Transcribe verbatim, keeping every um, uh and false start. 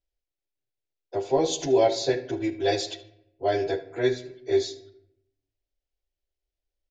The first two are said to be blessed, while the crisp is